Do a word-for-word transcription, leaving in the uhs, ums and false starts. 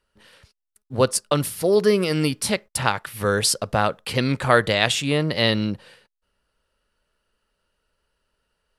what's unfolding in the TikTok verse about Kim Kardashian and